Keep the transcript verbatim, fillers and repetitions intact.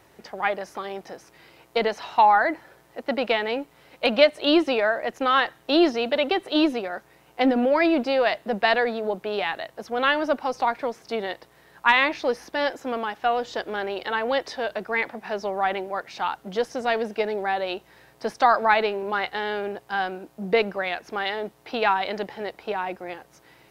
to write as scientists. It is hard at the beginning. It gets easier. It's not easy, but it gets easier. And the more you do it, the better you will be at it. As when I was a postdoctoral student, I actually spent some of my fellowship money and I went to a grant proposal writing workshop just as I was getting ready to start writing my own um, big grants, my own P I, independent P I grants.